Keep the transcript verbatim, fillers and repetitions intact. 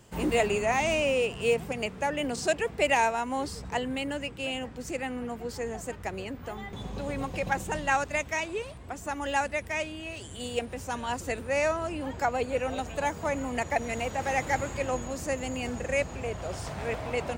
En realidad eh, fue inestable. Nosotros esperábamos al menos de que nos pusieran unos buses de acercamiento. Tuvimos que pasar la otra calle, pasamos la otra calle y empezamos a hacer dedo y un caballero nos trajo en una camioneta para acá porque los buses venían repletos, repletos.